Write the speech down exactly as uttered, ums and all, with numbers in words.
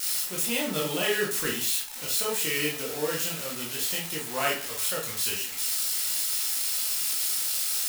With him, the later priests associated the origin of the distinctive rite of circumcision.